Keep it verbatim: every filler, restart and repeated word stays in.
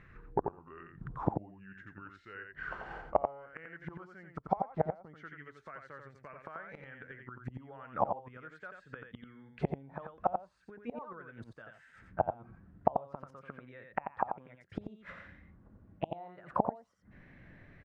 what the cool YouTubers say. Uh, and if you're listening to the podcast, make sure to give us five stars on Spotify and a review on all the other stuff so that you can help us with the algorithm and stuff. Um, follow us on social media at Talking X P. And, of course,